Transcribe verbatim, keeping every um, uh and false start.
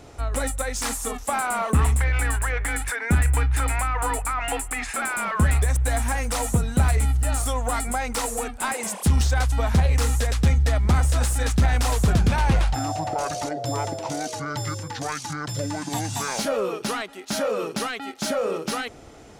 PlayStation Safari. I'm feeling real good tonight, but tomorrow I'ma be sorry. That's that hangover life. Ciroc mango with ice. Two shots for haters that think that my success came overnight. Everybody go grab a cup and get the drink and pour it up now. Chug, drink it, chug, drink it, chug, drink it.